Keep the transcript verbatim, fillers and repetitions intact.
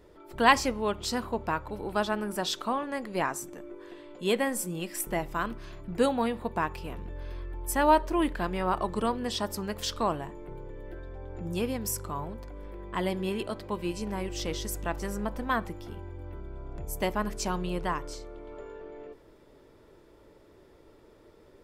W klasie było trzech chłopaków uważanych za szkolne gwiazdy. Jeden z nich, Stefan, był moim chłopakiem. Cała trójka miała ogromny szacunek w szkole. Nie wiem skąd, ale mieli odpowiedzi na jutrzejszy sprawdzian z matematyki. Stefan chciał mi je dać.